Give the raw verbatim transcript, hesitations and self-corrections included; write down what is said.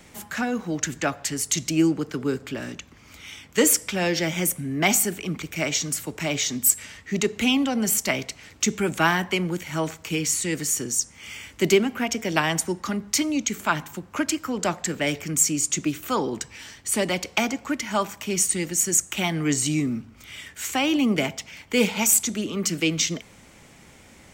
cohort of doctors to deal with the workload. This closure has massive implications for patients who depend on the state to provide them with healthcare services. The Democratic Alliance will continue to fight for critical doctor vacancies to be filled so that adequate healthcare services can resume. Failing that, there has to be intervention